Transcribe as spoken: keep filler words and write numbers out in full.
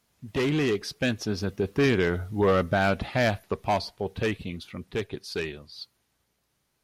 Daily expenses at the theatre were about half the possible takings from ticket sales.